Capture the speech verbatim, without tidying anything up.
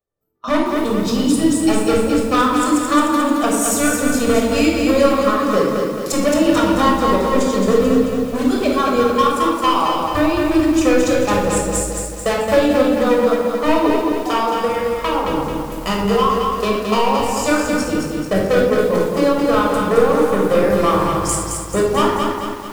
Hope in Jesus as if His promises come with a certainty that it will happen. Today, on Practical Christian Living, we look at how the Apostle Paul prayed for the church at Ephesus, that they would know the hope of their calling and walk in all certainty that they would fulfill God's will for their lives. With that,